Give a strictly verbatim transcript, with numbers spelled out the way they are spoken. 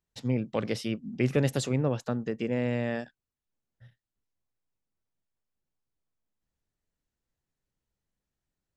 mil, porque si Bitcoin está subiendo bastante, tiene...